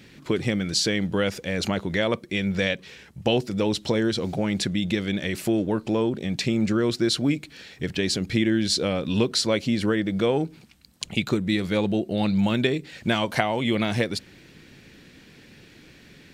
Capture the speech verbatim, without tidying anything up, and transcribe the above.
put him in the same breath as Michael Gallup in that both of those players are going to be given a full workload in team drills this week. If Jason Peters uh, looks like he's ready to go, he could be available on Monday. Now, Kyle, you and I had this